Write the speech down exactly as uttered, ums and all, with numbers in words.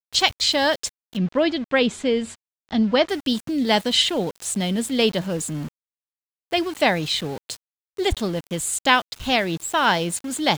check shirt, embroidered braces, and weather-beaten leather shorts known as lederhosen. They were very short. Little of his stout, hairy thighs was left